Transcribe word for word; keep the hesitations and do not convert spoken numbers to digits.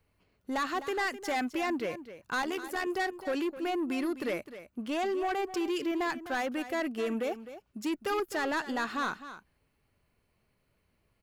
ᱞᱟᱦᱟᱛᱮᱱᱟᱜ champion ᱨᱮ Alexander Khalifman ᱵᱤᱨᱩᱫᱷ ᱨᱮ ᱜᱮᱞ ᱢᱚᱬᱮ ᱴᱤᱲᱤᱡ ᱨᱮᱱᱟᱜ ᱴᱨᱟᱭᱵᱮᱠᱟᱨ ᱜᱮᱢ ᱨᱮ ᱡᱤᱛᱟᱹᱣ ᱪᱟᱞᱟᱜ ᱞᱟᱦᱟ